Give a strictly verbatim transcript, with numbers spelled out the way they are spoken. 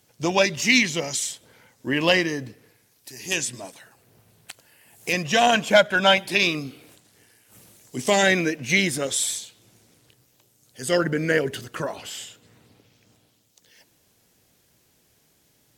the way Jesus related to his mother. In John chapter nineteen, we find that Jesus has already been nailed to the cross.